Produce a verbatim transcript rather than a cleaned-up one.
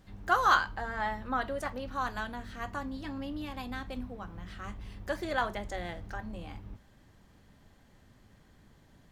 ก็หมอดูจากรีพอร์ตแล้วนะคะตอนนี้ยังไม่มีอะไรน่าเป็นห่วงนะคะก็คือเราจะเจอก้อนเนื้อ